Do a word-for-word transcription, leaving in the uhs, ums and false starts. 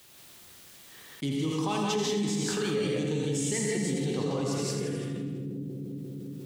If your conscience is clear, you can be sensitive to the Holy Spirit.